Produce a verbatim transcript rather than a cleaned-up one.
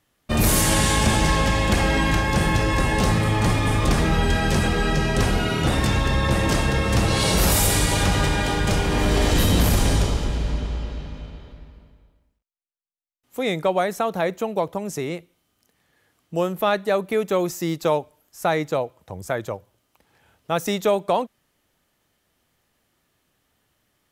歡迎各位收睇《中國通史》。門閥又叫做氏族、世族同世族。嗱，氏族講